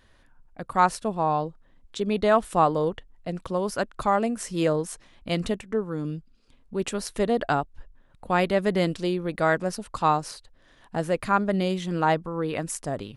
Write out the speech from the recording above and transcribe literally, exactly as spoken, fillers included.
Across the hall, Jimmie Dale followed and close at Carling's heels entered the room, which was fitted up, quite evidently regardless of cost, as a combination library and study.